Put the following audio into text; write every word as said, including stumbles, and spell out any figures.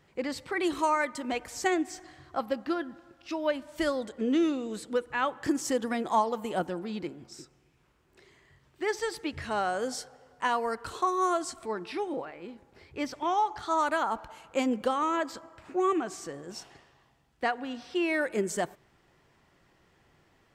It is pretty hard to make sense of the good, joy-filled news without considering all of the other readings. This is because our cause for joy is all caught up in God's promises that we hear in Zephaniah.